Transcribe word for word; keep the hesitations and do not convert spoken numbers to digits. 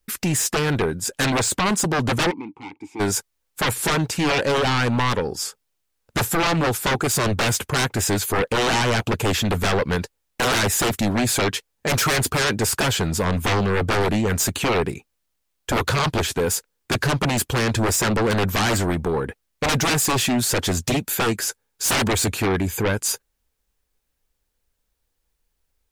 safety standards and responsible development practices for frontier A I models. The forum will focus on best practices for A I application development, A I safety research, and transparent discussions on vulnerability and security. To accomplish this, the companies plan to assemble an advisory board and address issues such as deepfakes, cybersecurity threats,